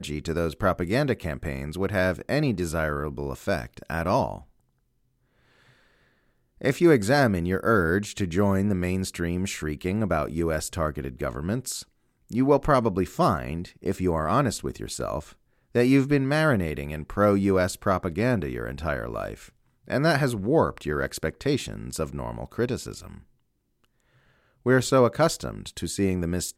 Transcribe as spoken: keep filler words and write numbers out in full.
to those propaganda campaigns would have any desirable effect at all. If you examine your urge to join the mainstream shrieking about U S-targeted governments, you will probably find, if you are honest with yourself, that you've been marinating in pro-U S propaganda your entire life, and that has warped your expectations of normal criticism. We're so accustomed to seeing the mis-